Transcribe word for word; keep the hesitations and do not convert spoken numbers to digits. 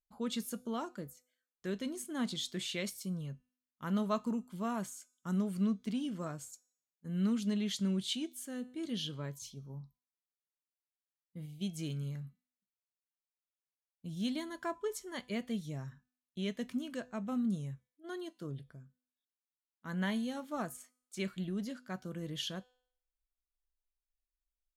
хочется плакать, то это не значит, что счастья нет. Оно вокруг вас, оно внутри вас. Нужно лишь научиться переживать его. Введение. Елена Копытина – это я, и эта книга обо мне, но не только. Она и о вас, тех людях, которые решат